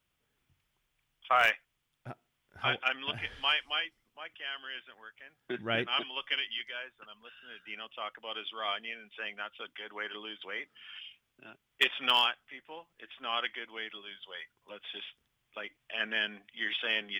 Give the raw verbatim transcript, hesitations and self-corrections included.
Hi. Uh, I, I'm looking. My, my my camera isn't working. Right. And I'm looking at you guys, and I'm listening to Dino talk about his raw onion and saying that's a good way to lose weight. Uh, it's not, people. It's not a good way to lose weight. Let's just like. And then you're saying you